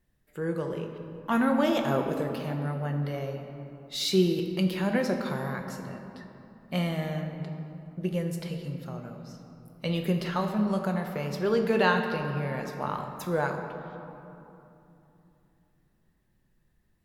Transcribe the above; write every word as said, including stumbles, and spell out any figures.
Frugally, on her way out with her camera one day, she encounters a car accident and begins taking photos. And you can tell from the look on her face, really good acting here as well, throughout.